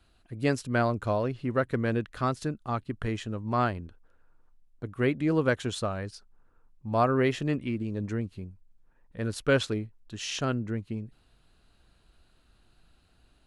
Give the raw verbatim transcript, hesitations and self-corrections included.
Against melancholy, he recommended constant occupation of mind, a great deal of exercise, moderation in eating and drinking, and especially to shun drinking